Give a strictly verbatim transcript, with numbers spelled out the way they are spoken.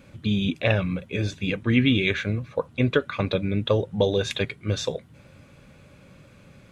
I B M is the abbreviation for Intercontinental Ballistic Missile.